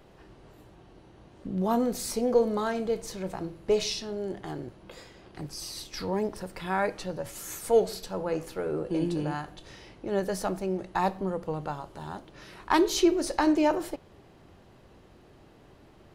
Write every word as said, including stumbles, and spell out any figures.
one single-minded sort of ambition and and strength of character that forced her way through mm-hmm. into that. You know, there's something admirable about that. And she was, and the other thing,